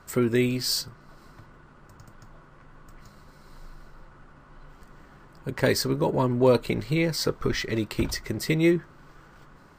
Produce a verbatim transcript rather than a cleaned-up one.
through these. Okay, so we've got one working here, so push any key to continue.